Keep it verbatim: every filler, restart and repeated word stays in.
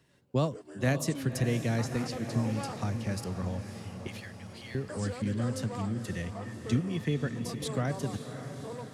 Well, that's it for today, guys. Thanks for tuning into Podcast Overhaul. If you're new here or if you learned something new today, do me a favor and subscribe to the